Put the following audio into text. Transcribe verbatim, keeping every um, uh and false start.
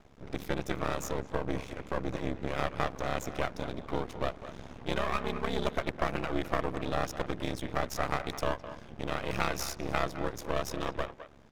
definitive answer, probably probably that you, you have to ask the captain and the coach. But you know, I mean, when you look at the pattern that we've had over the last couple of games, we've had Saha at the top. You know, it has it has worked for us. You know, but